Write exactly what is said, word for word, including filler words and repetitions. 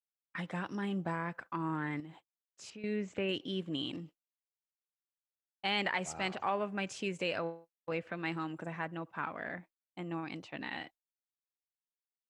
I got mine back on Tuesday evening. And I spent Wow. all of my Tuesday away from my home 'cause I had no power and no internet.